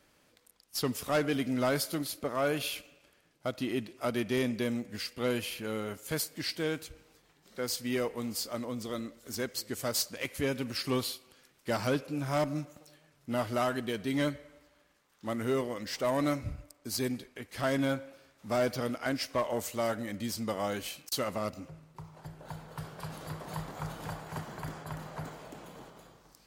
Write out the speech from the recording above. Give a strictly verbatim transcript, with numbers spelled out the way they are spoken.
Zum freiwilligen Leistungsbereich hat die A D D in dem Gespräch festgestellt, dass wir uns an unseren selbst gefassten Eckwertebeschluss gehalten haben. Nach Lage der Dinge, man höre und staune, sind keine weiteren Einsparauflagen in diesem Bereich zu erwarten.